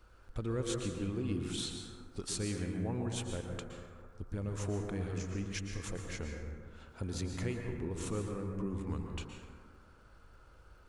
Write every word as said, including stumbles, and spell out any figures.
Paderewski believes that save in one respect, the pianoforte has reached perfection and is incapable of further improvement.